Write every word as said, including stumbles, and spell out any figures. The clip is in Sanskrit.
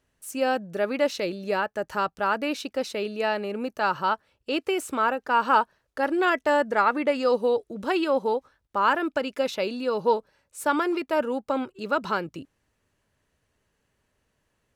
स्य द्रविडशैल्या तथा प्रादेशिकशैल्या निर्मिताः एते स्मारकाः कर्णाट द्राविडयोः उभयोः पारम्परिकशैल्योः समन्वितरूपम् इव भान्ति।